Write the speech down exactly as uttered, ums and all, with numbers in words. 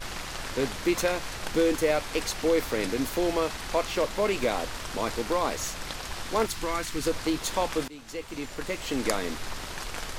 Her bitter, burnt-out ex-boyfriend and former hotshot bodyguard, Michael Bryce. Once Bryce was at the top of the executive protection game.